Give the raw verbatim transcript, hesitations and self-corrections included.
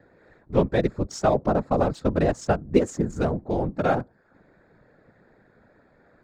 do Ampere Futsal para falar sobre essa decisão contra